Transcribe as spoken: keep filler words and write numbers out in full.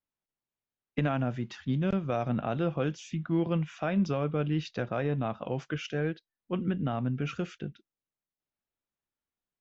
In einer Vitrine waren alle Holzfiguren fein säuberlich der Reihe nach aufgestellt und mit Namen beschriftet.